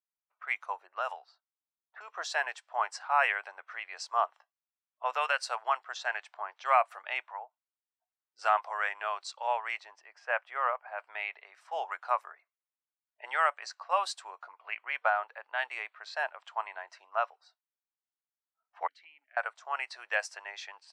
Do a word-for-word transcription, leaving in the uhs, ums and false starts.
pre-COVID levels, two percentage points higher than the previous month. Although that's a one percentage point drop from April, Zamporet notes all regions except Europe have made a full recovery, and Europe is close to a complete rebound at ninety-eight percent of twenty nineteen levels. fourteen out of twenty-two destinations